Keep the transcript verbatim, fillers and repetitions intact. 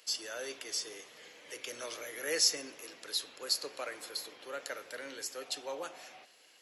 necesidad de que, se, de que nos regresen el presupuesto para infraestructura carretera en el estado de Chihuahua.